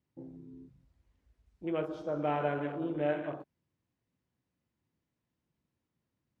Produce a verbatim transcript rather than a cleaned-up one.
Íme az Isten bárányra, íme a